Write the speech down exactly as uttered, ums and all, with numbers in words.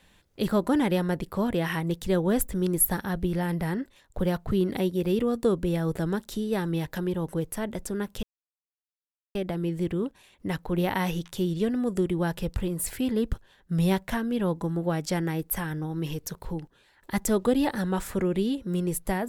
Igongona rĩa mathiko rĩahanĩkire Westminster Abbey, London, kũrĩa Queen aigĩrĩirwo thũmbĩ ya ũthamaki ya mĩaka mĩrongo ĩtandatũ na kenda mĩthiru na kũrĩa ahikĩirio nĩ mũthuri wake Prince Philip mĩaka mĩrongo mũgwanja na ĩtano mĩhĩtũku. Atongoria a mabũrũri, ministers